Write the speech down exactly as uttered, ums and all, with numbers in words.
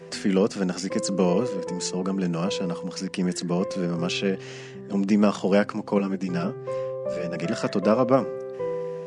תפילות ונחזיק אצבעות, ותמסור גם לנועה שאנחנו מחזיקים אצבעות וממש עומדים מאחוריה כמו כל המדינה, ונגיד לך תודה רבה.